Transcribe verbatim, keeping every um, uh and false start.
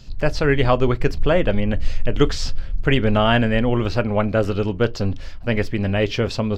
that's really how the wicket's played. I mean, it looks pretty benign, and then all of a sudden one does a little bit, and I think it's been the nature of some of